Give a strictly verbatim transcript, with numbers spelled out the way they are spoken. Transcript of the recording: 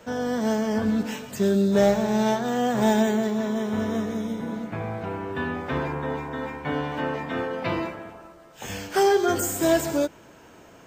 Tonight, I'm obsessed with